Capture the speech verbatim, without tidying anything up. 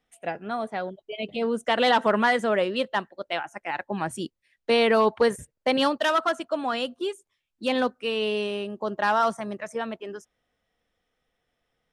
¿no? O sea, uno tiene que buscarle la forma de sobrevivir, tampoco te vas a quedar como así. Pero pues tenía un trabajo así como X y en lo que encontraba, o sea, mientras iba metiendo